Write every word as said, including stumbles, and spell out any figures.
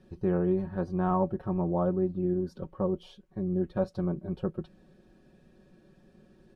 theory has now become a widely used approach in New Testament interpretation.